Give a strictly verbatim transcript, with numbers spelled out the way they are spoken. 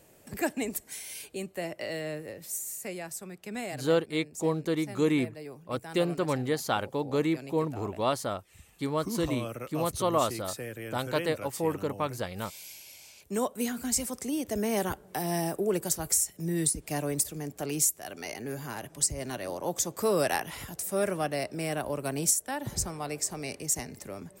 Jag kan inte, inte äh, säga så mycket mer. जर एक कोण तरी गरीब अत्यंत म्हणजे सारको गरीब कोण भुरगो आसा किंवा चली किंवा चलो आसा तांकां ते अफोर्ड करपाक जायना. No, vi har kanske fått lite mera äh, olika slags musiker och instrumentalister med nu här på senare år. Också körer. Att förr var det mera organister som var liksom i, i centrum.